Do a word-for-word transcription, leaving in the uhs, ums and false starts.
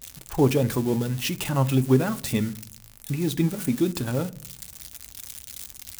Poor gentlewoman, she cannot live without him, and he has been very good to her.